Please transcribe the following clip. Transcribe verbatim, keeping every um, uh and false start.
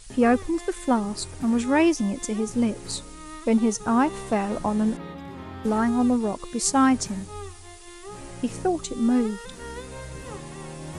He opened the flask and was raising it to his lips, when his eye fell on an lying on the rock beside him. He thought it moved.